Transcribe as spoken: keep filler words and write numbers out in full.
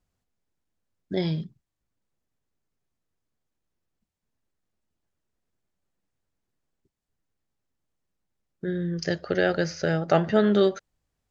네. 음, 네, 그래야겠어요. 남편도